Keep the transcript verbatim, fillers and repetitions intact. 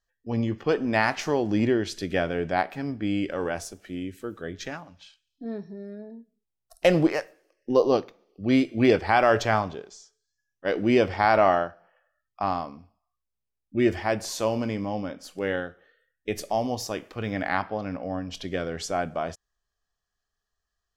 when you put natural leaders together, that can be a recipe for great challenge. Mm-hmm. And we look, look, we we have had our challenges, right? We have had our, um, we have had so many moments where it's almost like putting an apple and an orange together side by side.